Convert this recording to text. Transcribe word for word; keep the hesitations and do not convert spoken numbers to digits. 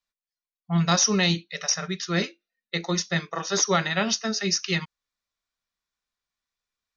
Ondasunei eta zerbitzuei ekoizpen prozesuan eransten zaizkien.